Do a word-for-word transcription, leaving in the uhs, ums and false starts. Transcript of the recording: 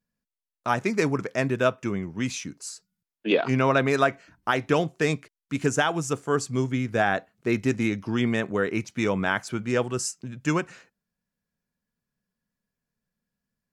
I think they would have ended up doing reshoots. Yeah. You know what I mean? Like, I don't think, because that was the first movie that they did the agreement where H B O Max would be able to do it.